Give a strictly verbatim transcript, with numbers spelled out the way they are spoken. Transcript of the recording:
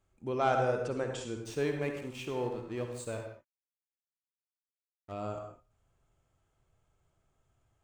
we'll add a dimension of two, making sure that the offset uh,